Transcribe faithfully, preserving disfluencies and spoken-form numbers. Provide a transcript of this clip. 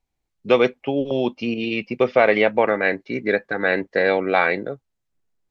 dove tu ti, ti puoi fare gli abbonamenti direttamente online